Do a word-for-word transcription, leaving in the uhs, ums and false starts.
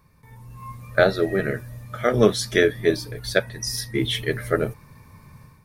As a winner, Carlos gave his acceptance speech in front of